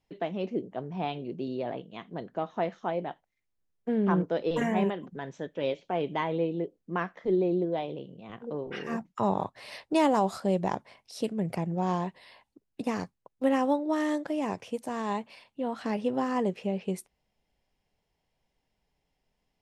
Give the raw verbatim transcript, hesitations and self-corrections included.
ไปให้ถึงกำแพงอยู่ดีอะไรเงี้ยมันก็ค่อยๆแบบอืมทำตัวเองอ่าให้มันมันสเตรสไปได้เรื่อยๆมากขึ้นเรื่อยๆอะไรเงี้ยโอ้ภาพออกเนี่ยเราเคยแบบคิดเหมือนกันว่าอยากเวลาว่างๆก็อยากที่จะโยคะที่บ้านหรือพิลาทิส